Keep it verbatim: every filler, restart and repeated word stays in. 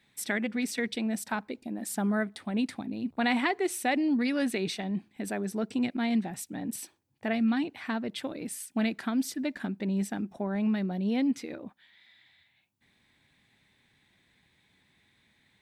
Started researching this topic in the summer of twenty twenty when I had this sudden realization as I was looking at my investments that I might have a choice when it comes to the companies I'm pouring my money into.